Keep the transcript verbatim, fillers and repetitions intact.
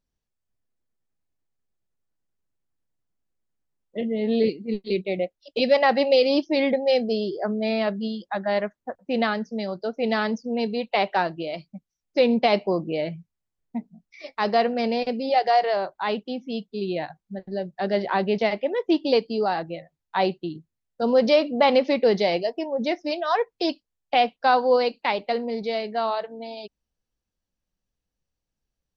Related है। Even अभी मेरी फील्ड में भी, मैं अभी अगर फिनांस में हूँ तो फिनांस में भी टेक आ गया है, फिनटेक हो गया है। अगर मैंने भी अगर आईटी सीख लिया, मतलब अगर आगे जाके मैं सीख लेती हूँ आगे आईटी, तो मुझे एक बेनिफिट हो जाएगा कि मुझे फिन और टेक टेक का वो एक टाइटल मिल जाएगा, और मैं